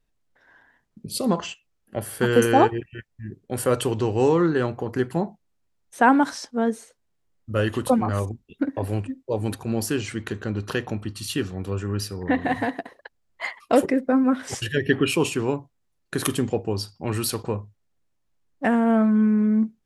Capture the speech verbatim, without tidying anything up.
Ça marche. On On fait fait, ça? on fait un tour de rôle et on compte les points. Ça marche, vas-y, Bah tu écoute, mais commences. avant, avant, avant de commencer, je suis quelqu'un de très compétitif. On doit jouer sur. euh, Faut Ok, ça faut marche. que je gagne quelque chose, tu vois. Qu'est-ce que tu me proposes? On joue sur quoi? Euh,